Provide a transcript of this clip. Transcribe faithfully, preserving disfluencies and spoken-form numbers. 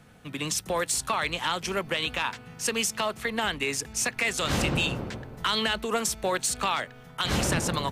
biling sports car ni Aljo Rabrenica sa may Scout Fernandez sa Quezon City. Ang naturang sports car ang isa sa mga